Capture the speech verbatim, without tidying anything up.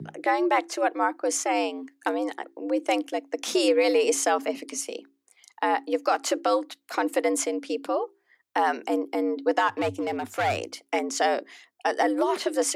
going back to what Mark was saying, I mean, we think like the key really is self-efficacy. Uh, you've got to build confidence in people um, and, and without making them afraid. And so a, a lot of the